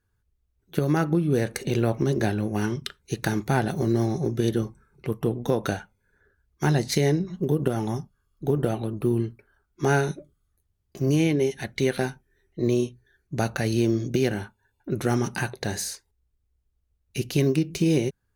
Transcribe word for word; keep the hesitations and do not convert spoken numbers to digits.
Jo ma guywek i lok me galo wang i Kampala onongo obedo lutuk goga. Ma lacen gudongo gudoko dul ma ngene atika ni Bakayim Bira, drama actors. I kingi tye